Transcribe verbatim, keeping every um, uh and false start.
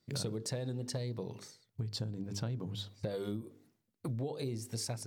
So we're turning the tables. We're turning the tables. So what is the Saturday